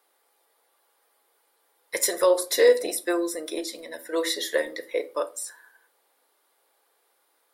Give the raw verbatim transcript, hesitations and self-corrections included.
It involves two of these bulls engaging in a ferocious round of headbutts.